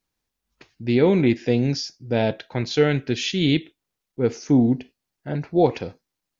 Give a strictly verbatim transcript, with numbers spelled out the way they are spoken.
The only things that concerned the sheep were food and water.